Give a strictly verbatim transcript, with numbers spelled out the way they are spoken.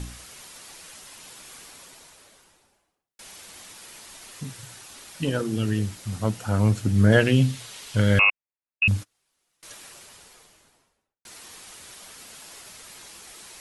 يلا بينا نحط حمام في دماغي. آه،